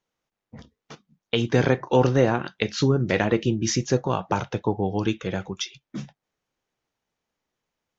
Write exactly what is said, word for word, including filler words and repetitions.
Eiderrek, ordea, ez zuen berarekin bizitzeko aparteko gogorik erakutsi.